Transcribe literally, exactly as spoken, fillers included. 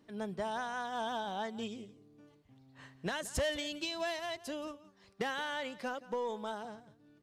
na ndani na selingi wetu ndani kaboma